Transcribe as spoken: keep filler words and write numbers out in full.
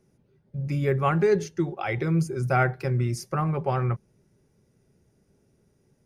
The advantage to items is that can be sprung upon a